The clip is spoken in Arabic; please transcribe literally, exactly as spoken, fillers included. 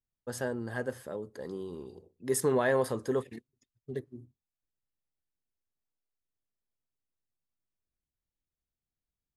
مثلا هدف او يعني جسم معين وصلت له في